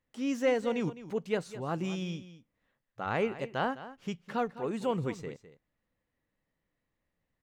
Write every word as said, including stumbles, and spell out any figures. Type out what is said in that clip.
কি যে এজনী উৎপতীয়া ছোৱালী, তাইৰ এটা শিক্ষাৰ প্ৰয়োজন হৈছে।